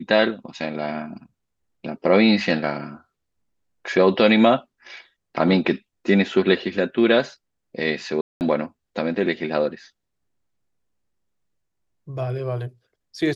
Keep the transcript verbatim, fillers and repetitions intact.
capital, o sea, en la, en la provincia, en la ciudad autónoma, también que tiene sus legislaturas, eh, se votan, bueno, justamente legisladores. Vale, vale. Sí,